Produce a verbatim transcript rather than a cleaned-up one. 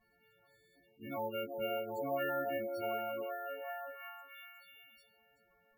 You know that uh, there's no arrogance. Uh,